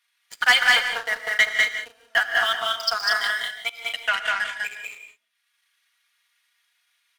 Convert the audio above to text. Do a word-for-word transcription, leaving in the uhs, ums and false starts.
Freiwillige Bemängelung davon, sondern nicht in Deutschland.